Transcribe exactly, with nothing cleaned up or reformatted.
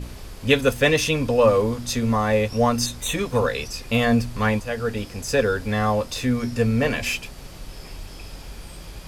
give the finishing blow to my once too great, and my integrity considered, now too diminished